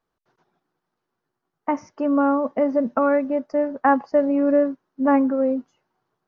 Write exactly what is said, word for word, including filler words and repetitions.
Eskimo is an ergative absolutive language.